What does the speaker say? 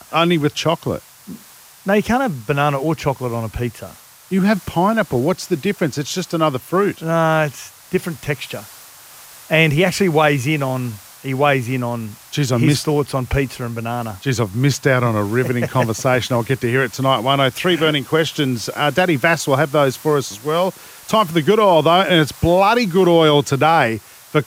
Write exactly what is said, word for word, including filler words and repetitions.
Only with chocolate. No, you can't have banana or chocolate on a pizza. You have pineapple. What's the difference? It's just another fruit. No, it's different texture. And he actually weighs in on he weighs in on Jeez, I his missed, thoughts on pizza and banana. Jeez, I've missed out on a riveting conversation. I'll get to hear it tonight. one oh three burning questions. Uh, Daddy Vass will have those for us as well. Time for the good oil, though, and it's bloody good oil today.